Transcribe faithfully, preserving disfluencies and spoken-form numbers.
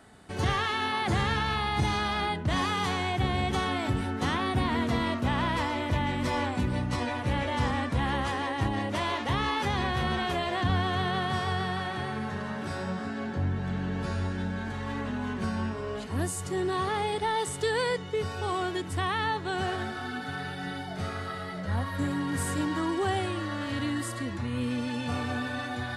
Just tonight I stood before the tavern. Nothing seemed the way it used to be.